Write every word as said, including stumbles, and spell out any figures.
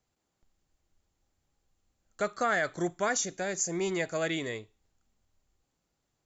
какая крупа считается менее калорийной